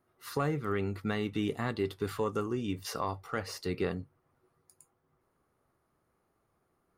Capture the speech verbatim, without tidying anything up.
Flavoring may be added before the leaves are pressed again.